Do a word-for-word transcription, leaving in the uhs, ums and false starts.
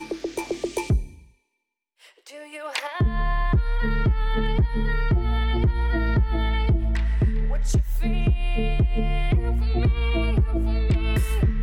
Do you hide what you feel for me?